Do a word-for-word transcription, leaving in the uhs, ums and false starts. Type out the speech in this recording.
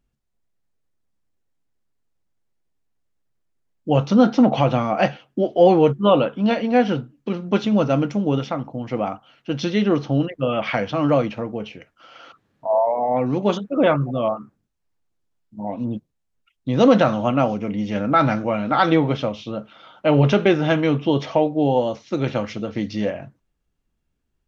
哇，真的这么夸张啊？哎，我我我知道了，应该应该是不不经过咱们中国的上空是吧？是直接就是从那个海上绕一圈儿过去。哦，如果是这个样子的话，哦，你你这么讲的话，那我就理解了，那难怪了，那六个小时，哎，我这辈子还没有坐超过四个小时的飞机，哎，